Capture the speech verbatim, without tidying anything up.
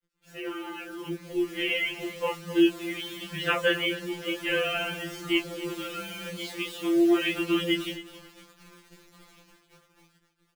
discussion avec d'autres études.